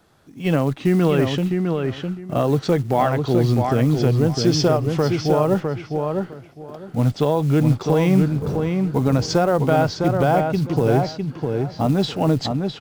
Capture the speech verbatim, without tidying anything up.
You know, accumulation, you know, accumulation. Uh, looks like barnacles, uh, looks like and barnacles things. I'd rinse this out in fresh water. Fresh water. When it's all good when and clean, good and clean, we're going to set our basket back in place. On this one, it's on this.